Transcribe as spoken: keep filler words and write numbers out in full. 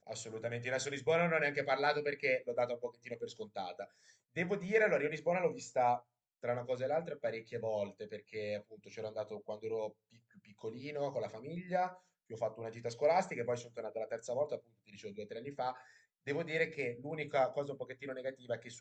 Assolutamente, il Resto Lisbona non ho neanche parlato perché l'ho data un pochettino per scontata. Devo dire, allora io Lisbona l'ho vista tra una cosa e l'altra parecchie volte perché appunto c'ero andato quando ero più più piccolino con la famiglia, che ho fatto una gita scolastica e poi sono tornato la terza volta, appunto ti dicevo due o tre anni fa. Devo dire che l'unica cosa un pochettino negativa è che